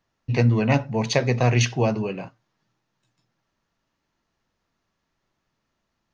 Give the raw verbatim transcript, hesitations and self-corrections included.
egiten duenak bortxaketa arriskua duela.